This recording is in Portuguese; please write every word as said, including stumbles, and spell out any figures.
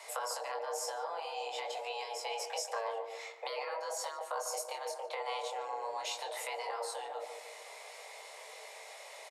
Faço graduação e já tive a referência com estágio. Minha graduação eu faço sistemas com internet no Instituto Federal Sul.